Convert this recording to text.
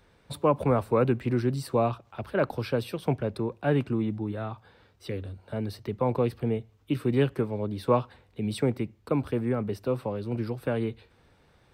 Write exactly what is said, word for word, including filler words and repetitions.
pour la première fois depuis le jeudi soir, après l'accrochage sur son plateau avec Louis Brouillard. Cyril Hanouna ne s'était pas encore exprimé. Il faut dire que vendredi soir, l'émission était comme prévu un best-of en raison du jour férié.